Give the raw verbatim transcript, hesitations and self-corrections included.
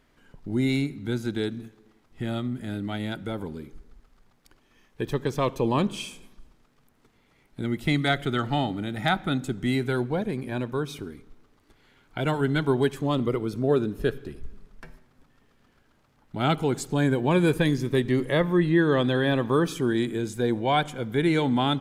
We visited him and my Aunt Beverly. They took us out to lunch, and then we came back to their home, and it happened to be their wedding anniversary. I don't remember which one, but it was more than fifty. My uncle explained that one of the things that they do every year on their anniversary is they watch a video montage